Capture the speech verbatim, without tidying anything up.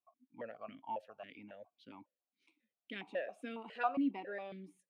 we're not going to offer that, you know, so. Gotcha. So how many bedrooms